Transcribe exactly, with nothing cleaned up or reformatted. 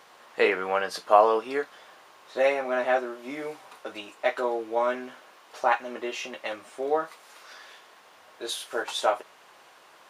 Hey everyone, it's Apollo here. Today I'm going to have the review of the Echo One Platinum Edition M four. This was purchased off